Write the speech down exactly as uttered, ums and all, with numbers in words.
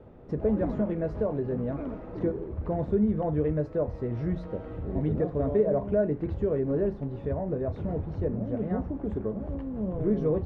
C'est pas une version remastered les amis, hein. Parce que quand Sony vend du remastered c'est juste en mille quatre-vingts p, alors que là les textures et les modèles sont différents de la version officielle. Donc j'ai rien. Je que c'est pas mal. Je voulais que je retire